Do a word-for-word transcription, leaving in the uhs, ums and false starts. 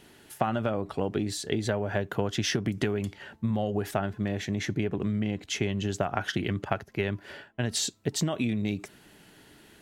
fan of our club. He's he's our head coach. He should be doing more with that information. He should be able to make changes that actually impact the game. And it's it's not unique